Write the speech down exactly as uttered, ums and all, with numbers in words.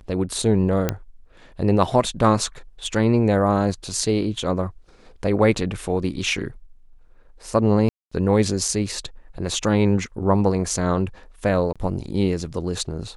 they would soon know. And in the hot dusk, straining their eyes to see each other, they waited for the issue. Suddenly, the noises ceased, and a strange, rumbling sound fell upon the ears of the listeners.